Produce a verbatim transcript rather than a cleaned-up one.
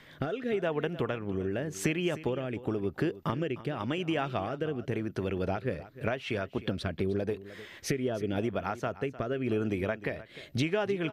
அல் கைதாவுடன் தொடர்புள்ள சிரியா போராளி குழுவுக்கு அமெரிக்கா அமைதியாக ஆதரவு தெரிவித்து வருவதாக ரஷ்யா குற்றம் சாட்டியுள்ளது. சிரியாவின் அதிபர் அசாத்தை பதவியிலிருந்து இறக்க ஜிகாதிகள்